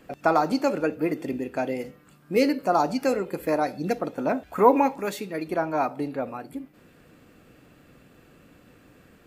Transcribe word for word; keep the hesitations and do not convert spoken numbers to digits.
தல அஜித் அவர்கள் வீடு திரும்பியிருக்காரு. மேலும் தல அஜித் அவர்களுக்கு ஃபேரா இந்த படத்தில் குரோமா குரோஷி நடிக்கிறாங்க அப்படின்ற மாதிரியும்